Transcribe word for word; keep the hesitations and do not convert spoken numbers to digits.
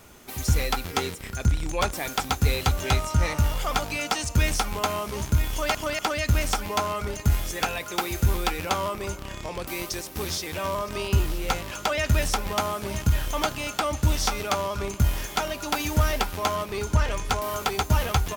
to celebrate. I be you one time to deliberate. I'ma get just grace, mommy. Oh yeah, oh yeah, oh yeah, grace, mommy. Said I like the way you put it on me. I'ma get just push it on me, yeah. Oh yeah, grace, mommy. I'ma get come push it on me. I like the way you whine up on me, whine up on me, whine up on me.